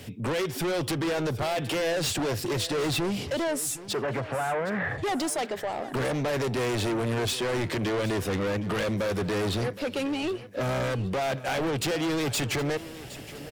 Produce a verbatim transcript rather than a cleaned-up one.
Great thrill to be on the podcast with It's Daisy. It is. Is it like a flower? Yeah, just like a flower. Graham by the Daisy. When you're a star, you can do anything, right? Graham by the Daisy. You're picking me? Uh, but I will tell you, it's a tremendous...